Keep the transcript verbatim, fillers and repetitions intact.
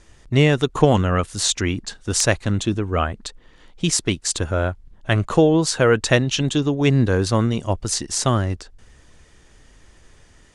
Near the corner of the street, the second to the right, he speaks to her and calls her attention to the windows on the opposite side.